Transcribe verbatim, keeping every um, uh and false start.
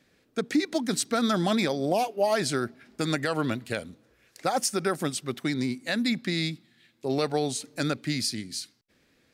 The people can spend their money a lot wiser than the government can. That's the difference between the N D P, the Liberals, and the P Cs.